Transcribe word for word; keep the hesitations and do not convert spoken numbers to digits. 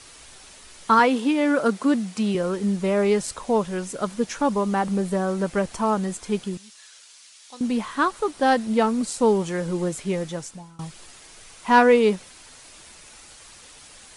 I hear a good deal in various quarters of the trouble Mademoiselle Le Breton is taking on behalf of that young soldier who was here just now. Harry,